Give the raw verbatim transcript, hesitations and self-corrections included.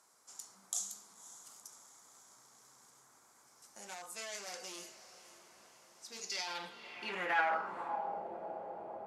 And I'll very lightly smooth it down, even it out.